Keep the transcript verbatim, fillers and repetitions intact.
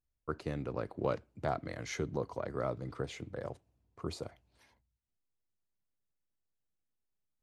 akin to like what Batman should look like rather than Christian Bale per se.